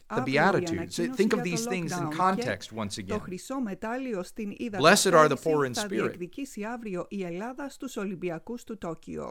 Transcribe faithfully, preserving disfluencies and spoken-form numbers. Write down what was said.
the Beatitudes. Think of these things in context once again. Blessed are the poor in spirit.